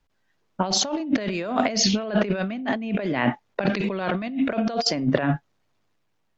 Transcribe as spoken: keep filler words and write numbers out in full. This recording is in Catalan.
El sòl interior és relativament anivellat, particularment prop del centre.